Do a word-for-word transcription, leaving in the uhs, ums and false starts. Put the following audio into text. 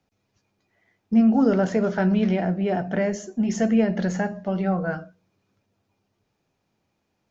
Ningú de la seva família havia après ni s'havia interessat pel ioga.